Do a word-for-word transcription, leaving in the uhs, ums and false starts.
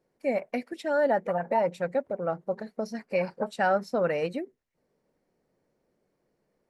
Que he escuchado de la terapia de choque por las pocas cosas que he escuchado sobre ello.